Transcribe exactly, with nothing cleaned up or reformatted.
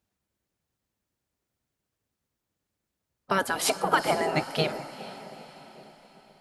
맞아. 식구가 되는 느낌.